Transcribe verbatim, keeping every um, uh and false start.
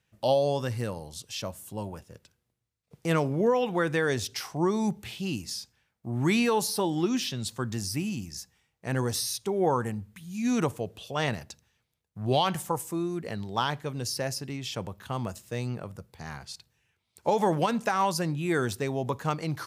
all the hills shall flow with it. In a world where there is true peace, real solutions for disease, and a restored and beautiful planet, want for food and lack of necessities shall become a thing of the past. Over one thousand years, they will become increasingly